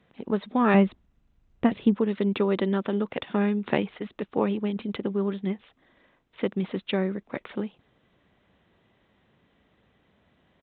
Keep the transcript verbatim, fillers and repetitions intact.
It was wise, but he would have enjoyed another look at home faces before he went into the wilderness, said Missus Joe regretfully.